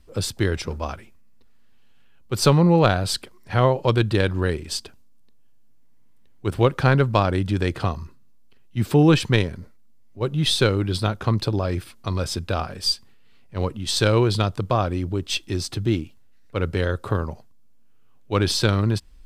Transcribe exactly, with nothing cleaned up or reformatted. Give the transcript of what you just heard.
a spiritual body. But someone will ask, how are the dead raised? With what kind of body do they come? You foolish man, what you sow does not come to life unless it dies. And what you sow is not the body which is to be, but a bare kernel. What is sown is